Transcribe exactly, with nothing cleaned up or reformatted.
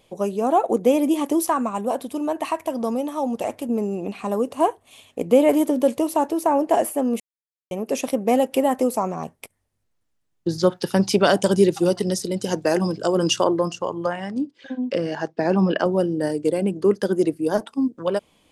صغيره، والدايره دي هتوسع مع الوقت طول ما انت حاجتك ضامنها ومتاكد من من حلاوتها. الدايره دي هتفضل توسع توسع وانت اصلا مش، يعني انت مش واخد بالك كده هتوسع معاك. بالظبط. فانت بقى تاخدي ريفيوهات الناس اللي انت هتبيعي لهم الاول، ان شاء الله ان شاء الله يعني. مم. آه، هتبيعي لهم الاول جيرانك دول، تاخدي ريفيوهاتهم، ولا